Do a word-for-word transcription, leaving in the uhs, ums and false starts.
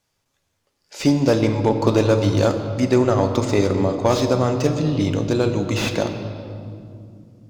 Fin dall'imbocco della via vide un'auto ferma quasi davanti al villino della Lubiskaja.